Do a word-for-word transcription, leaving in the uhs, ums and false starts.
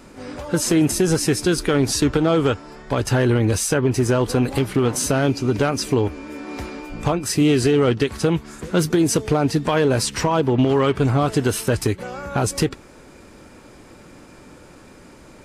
has seen Scissor Sisters going supernova by tailoring a seventies Elton-influenced sound to the dance floor. Punk's Year Zero dictum has been supplanted by a less tribal, more open-hearted aesthetic, as typical.